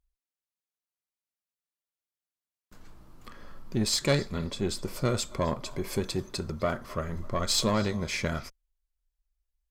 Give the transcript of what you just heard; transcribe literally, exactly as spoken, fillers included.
The escapement is the first part to be fitted to the back frame by sliding the shaft